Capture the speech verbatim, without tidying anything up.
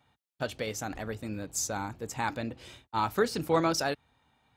touch base on everything that's uh, that's happened. Uh, first and foremost, I